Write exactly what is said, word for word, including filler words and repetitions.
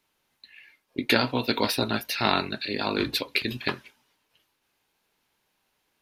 Mi gafodd y gwasanaeth tân ei alw'n tocyn pump.